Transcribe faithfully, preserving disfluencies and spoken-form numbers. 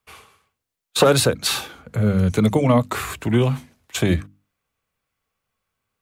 Så er det sandt. Øh, den er god nok. Du lytter til